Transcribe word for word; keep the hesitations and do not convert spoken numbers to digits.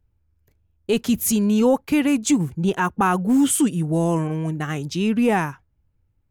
Èkìtì ni ó kéré jù ní apá gúúsù ìwọ̀-oòrùn Nàìjíríà.